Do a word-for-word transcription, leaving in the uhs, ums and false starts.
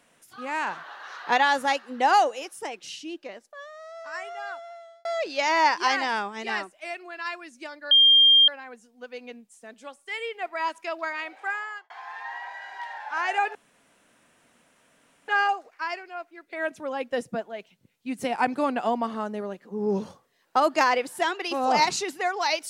Yeah. And I was like, no, it's like chic as fuck. I know. Yeah, yes, I know, I know. Yes, and when I was younger and I was living in Central City, Nebraska, where I'm from, I don't know. I don't know if your parents were like this, but like you'd say, I'm going to Omaha, and they were like, ooh. Oh, God, if somebody oh. flashes their lights